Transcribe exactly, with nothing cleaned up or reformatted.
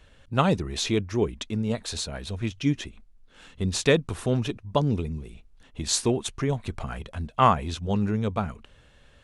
Neither is he adroit in the exercise of his duty. Instead performs it bunglingly, his thoughts preoccupied and eyes wandering about.